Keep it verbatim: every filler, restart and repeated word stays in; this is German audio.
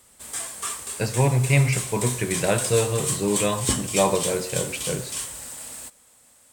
Es wurden chemische Produkte wie Salzsäure, Soda und Glaubersalz hergestellt.